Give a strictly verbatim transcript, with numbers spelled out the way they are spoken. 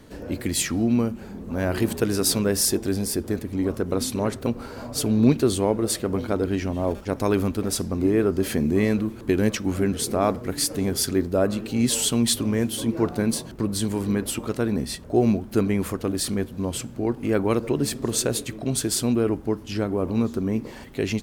e Criciúma, né, a revitalização da S C trezentos e setenta que liga até Braço Norte. Então, são muitas obras que a bancada regional já está levantando essa bandeira, defendendo perante o governo do estado para que se tenha celeridade e que isso são instrumentos importantes para o desenvolvimento sul-catarinense, como também o fortalecimento do nosso porto e agora todo esse processo de concessão do aeroporto de Jaguaruna também, que a gente